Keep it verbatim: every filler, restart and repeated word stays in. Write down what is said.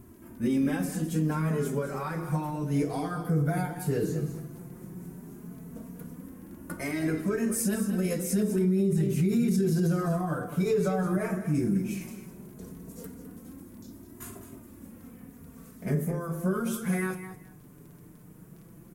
The message tonight is what I call the ark of baptism. And to put it simply, it simply means that Jesus is our ark. He is our refuge. And for our first path,